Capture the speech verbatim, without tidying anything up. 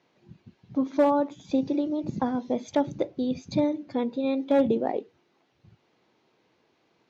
Buford's city limits are west of the Eastern Continental Divide.